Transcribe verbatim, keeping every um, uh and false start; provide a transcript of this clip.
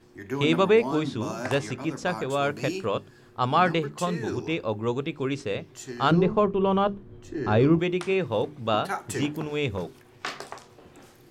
সেইবাবেই কৈছোঁ যে চিকিৎসা সেৱাৰ ক্ষেত্ৰত আমাৰ দেশখন বহুতেই অগ্ৰগতি কৰিছে আন দেশৰ তুলনাত, আয়ুৰ্বেদিকেই হওক বা যিকোনোৱেই হওক।